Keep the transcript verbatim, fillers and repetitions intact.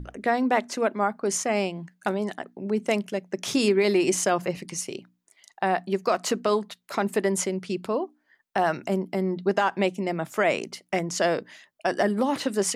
going back to what Mark was saying, I mean, we think like the key really is self-efficacy. Uh, you've got to build confidence in people um, and, and without making them afraid. And so a, a lot of the